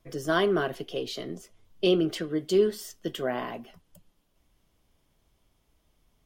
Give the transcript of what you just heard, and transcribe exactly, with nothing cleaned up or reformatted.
design modifications aiming to reduce the drag.